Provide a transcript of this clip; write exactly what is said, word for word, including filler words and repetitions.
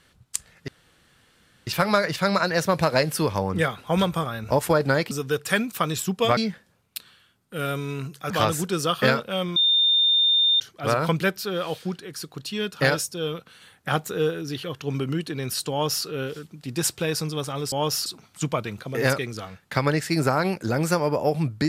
Ich fange mal, ich fang mal an, erstmal ein paar reinzuhauen. Ja, hau mal ein paar rein. Off-White Nike. Also The Ten fand ich super. War, ähm, also war eine gute Sache. Ja. Ähm, also war? komplett äh, auch gut exekutiert. Ja. Heißt, äh, er hat äh, sich auch darum bemüht, in den Stores, äh, die Displays und sowas alles. Stores, super Ding, kann man ja. nichts gegen sagen. Kann man nichts gegen sagen. Langsam aber auch ein bisschen